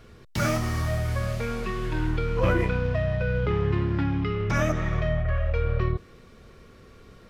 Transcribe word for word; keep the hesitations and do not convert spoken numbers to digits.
Buddy.